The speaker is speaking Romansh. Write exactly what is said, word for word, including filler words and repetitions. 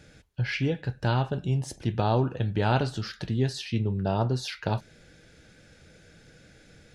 Aschia cattavan ins pli baul en biaras ustrias schi numnadas scaf.